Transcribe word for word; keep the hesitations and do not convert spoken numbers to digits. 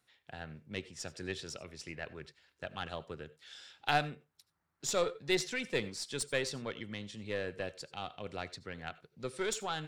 um, making stuff delicious, obviously that would that might help with it. Um, so there's three things, just based on what you've mentioned here, that uh, I would like to bring up. The first one